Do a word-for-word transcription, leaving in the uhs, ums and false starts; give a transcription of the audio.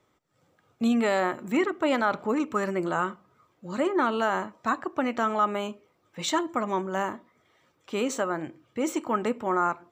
நீங்கள் வீரப்பையனார் கோயில் போயிருந்தீங்களா? ஒரே நாளில் பேக்கப் பண்ணிட்டாங்களாமே, விஷால் படமாம்ல. கேசவன் பேசிக்கொண்டே போனார்.